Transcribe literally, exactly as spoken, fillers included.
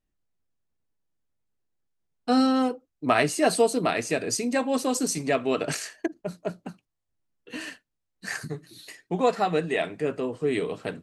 呃，马来西亚说是马来西亚的，新加坡说是新加坡的。不过他们两个都会有很